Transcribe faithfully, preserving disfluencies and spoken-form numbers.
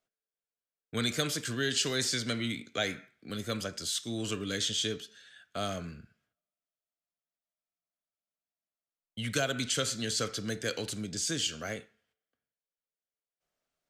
when it comes to career choices, maybe like when it comes like to schools or relationships, um, you got to be trusting yourself to make that ultimate decision, right?